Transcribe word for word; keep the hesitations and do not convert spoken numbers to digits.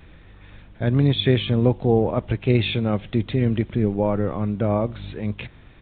Administration local application of deuterium depleted water on dogs and